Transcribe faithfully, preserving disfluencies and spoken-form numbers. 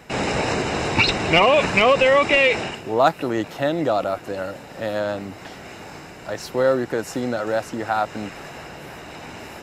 No, no, they're okay. Luckily, Ken got up there, and I swear we could have seen that rescue happen